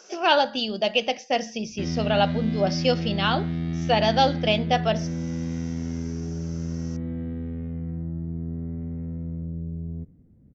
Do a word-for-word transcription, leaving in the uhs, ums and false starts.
relatiu d'aquest exercici sobre la puntuació final serà del trenta per cent.